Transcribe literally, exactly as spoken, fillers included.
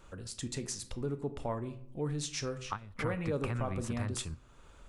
artist who takes his political party or his church or any other propagandist